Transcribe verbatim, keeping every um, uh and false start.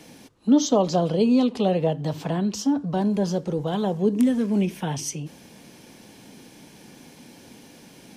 No sols el rei i el clergat de França van desaprovar la butlla de Bonifaci.